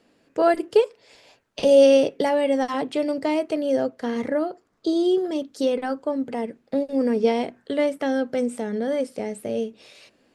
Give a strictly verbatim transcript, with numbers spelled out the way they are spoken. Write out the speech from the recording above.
Porque eh, la verdad yo nunca he tenido carro y me quiero comprar uno. Ya lo he estado pensando desde hace